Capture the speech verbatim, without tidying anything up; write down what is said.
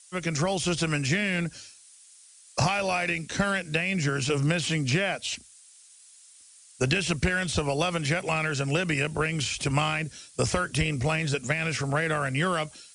a control system in June highlighting current dangers of missing jets. The disappearance of eleven jetliners in Libya brings to mind the thirteen planes that vanished from radar in Europe